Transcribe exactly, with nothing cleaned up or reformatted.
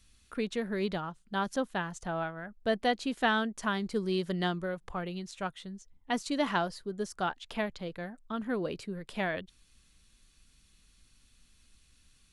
Kreacher hurried off, not so fast, however, but that she found time to leave a number of parting instructions as to the house with the Scotch caretaker on her way to her carriage.